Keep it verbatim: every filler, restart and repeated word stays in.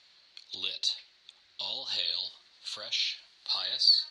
Lit. All hail, fresh, pious,